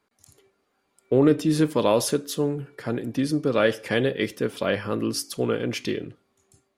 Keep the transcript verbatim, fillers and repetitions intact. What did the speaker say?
Ohne diese Voraussetzung kann in diesem Bereich keine echte Freihandelszone entstehen.